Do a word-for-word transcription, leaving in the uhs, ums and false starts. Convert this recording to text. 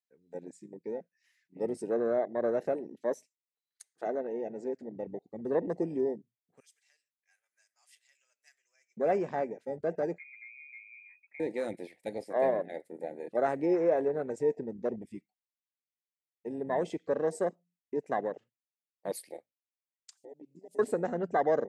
مدرسين وكده. مدرس الرياضه ده مره دخل الفصل فقال انا ايه انا زهقت من ضربكم، كان بيضربنا كل يوم ما كناش بنحل يعني ما بنعرفش نحل ولا بنعمل واجب ولا اي حاجه فاهم. تالتة اعدادي كده كده انت مش محتاج اصلا تعمل اه حاجه في تالتة اعدادي. فراح جه ايه قال لنا انا زهقت من الضرب فيكم، اللي معهوش الكراسه يطلع بره. اصلا هو بيدينا فرصه ان احنا نطلع بره